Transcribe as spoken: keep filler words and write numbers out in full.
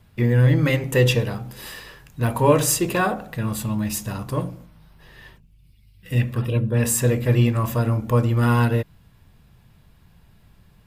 Mi venivano in mente c'era la Corsica, che non sono mai stato, e potrebbe essere carino fare un po' di mare.